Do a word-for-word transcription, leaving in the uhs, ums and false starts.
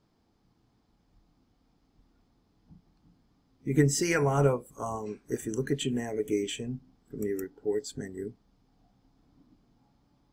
You can see a lot of, um, if you look at your navigation from your reports menu,